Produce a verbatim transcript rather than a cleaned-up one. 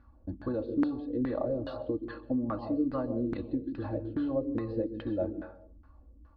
kuidas uus eriajastud oma siduda nii, et üks läheks sujuvalt teiseks üle.